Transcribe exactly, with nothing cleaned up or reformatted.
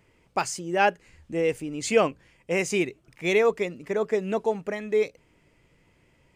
capacidad de definición. Es decir, creo que, creo que no comprende